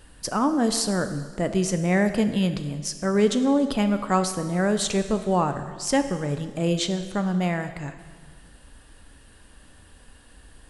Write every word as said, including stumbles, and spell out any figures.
It's almost certain that these American Indians originally came across the narrow strip of water separating Asia from America.